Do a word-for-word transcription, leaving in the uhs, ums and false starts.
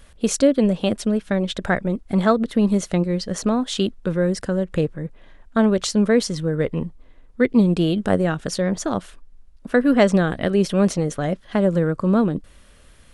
He stood in the handsomely furnished apartment and held between his fingers a small sheet of rose-colored paper, on which some verses were written, written indeed by the officer himself. For who has not, at least once in his life, had a lyrical moment?